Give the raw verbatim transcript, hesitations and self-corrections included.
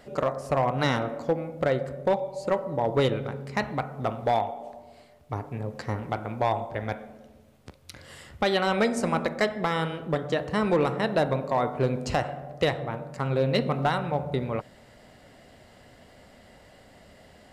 กระสรนาลคมไปกระโปะสรบบอเวลบัดแคดบัดดำบองบัดแนวคางบัดดำบองไปมัดปัญญาเม้งสมัติกัจบานบรรเจท่ามูลเหตุได้บังกอยเพลิงแฉะเตะบัดคังเลือนิดบันดาลมกปีมูล